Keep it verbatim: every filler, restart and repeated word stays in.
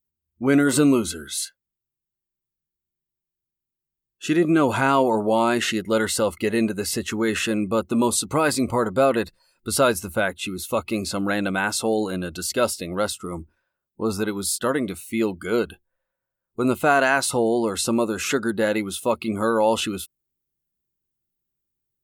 Winners and losers. She didn't know how or why she had let herself get into this situation, but the most surprising part about it, besides the fact she was fucking some random asshole in a disgusting restroom, was that it was starting to feel good. When the fat asshole or some other sugar daddy was fucking her, all she was